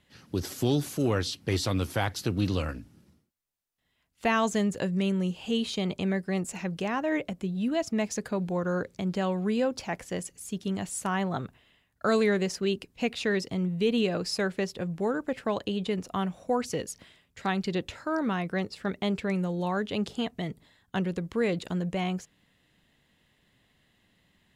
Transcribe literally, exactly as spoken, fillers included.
with full force based on the facts that we learn. Thousands of mainly Haitian immigrants have gathered at the U S Mexico border in Del Rio, Texas, seeking asylum. Earlier this week, pictures and video surfaced of Border Patrol agents on horses trying to deter migrants from entering the large encampment under the bridge on the banks